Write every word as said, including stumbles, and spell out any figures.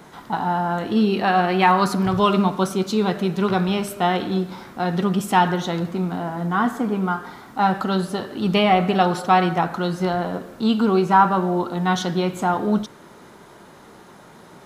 I ja osobno volimo posjećivati druga mjesta i drugi sadržaj u tim naseljima. Kroz, ideja je bila u stvari da kroz igru i zabavu naša djeca uče